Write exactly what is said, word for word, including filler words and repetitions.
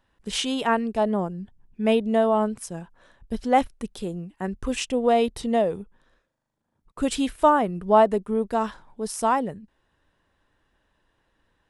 The Shee-an Gannon made no answer, but left the king and pushed away to know, could he find why the Gruagach was silent.